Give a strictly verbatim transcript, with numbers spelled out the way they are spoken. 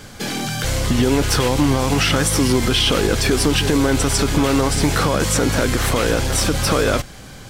Junge Torben, warum scheißt du so bescheuert? Für so einen Stimmbeinsatz wird man aus dem Callcenter gefeuert. Das wird teuer.